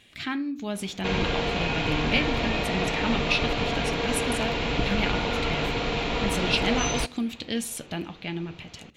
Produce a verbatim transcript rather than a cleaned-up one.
kann, wo er sich dann auch wieder bei denen melden kann und sagen, es kam aber schriftlich das und das gesagt, kann ja auch oft helfen. Wenn es eine schnelle Auskunft ist, dann auch gerne mal per Telefon.